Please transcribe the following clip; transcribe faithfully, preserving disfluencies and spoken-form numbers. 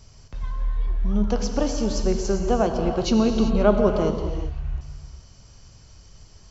Ну так спроси у своих создавателей, почему YouTube не работает.